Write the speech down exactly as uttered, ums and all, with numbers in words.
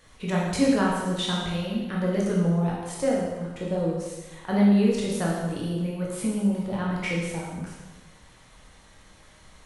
She drank two glasses of champagne and a little more at the still after those, and amused herself in the evening with singing little amateur songs.